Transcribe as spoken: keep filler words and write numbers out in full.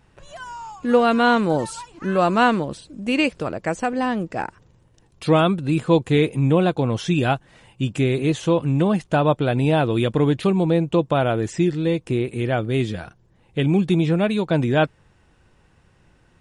Lo amamos, lo amamos, directo a la Casa Blanca. Trump dijo que no la conocía y que eso no estaba planeado y aprovechó el momento para decirle que era bella. El multimillonario candidato